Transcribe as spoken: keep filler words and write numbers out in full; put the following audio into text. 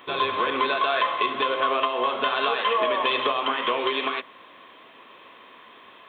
When will I die? Is there heaven or was that a lie? Let me say so I might, don't really mind.